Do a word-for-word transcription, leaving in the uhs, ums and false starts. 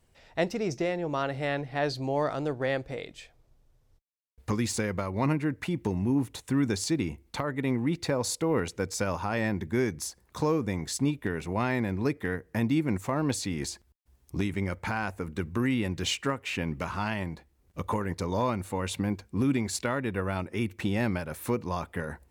N T D's Daniel Monahan has more on the rampage. Police say about one hundred people moved through the city, targeting retail stores that sell high-end goods, clothing, sneakers, wine and liquor, and even pharmacies, leaving a path of debris and destruction behind. According to law enforcement, looting started around eight p m at a Foot Locker.